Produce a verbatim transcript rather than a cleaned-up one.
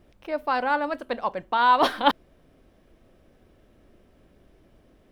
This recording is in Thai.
เคฟาร่าแล้วมันจะเป็นออกเป็นป้าป่ะ